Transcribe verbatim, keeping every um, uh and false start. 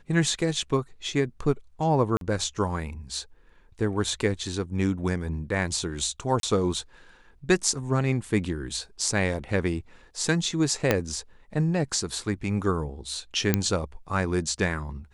In her sketchbook, she had put all of her best drawings. There were sketches of nude women, dancers, torsos, bits of running figures, sad, heavy, sensuous heads, and necks of sleeping girls, chins up, eyelids down,